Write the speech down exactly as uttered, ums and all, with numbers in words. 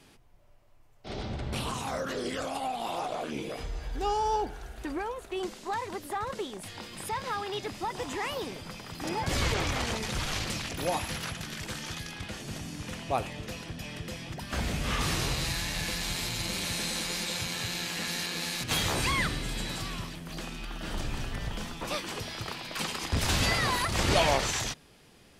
Party on! No! The room's being flooded with zombies. Somehow we need to plug the drain. Wow. Vale. Dios.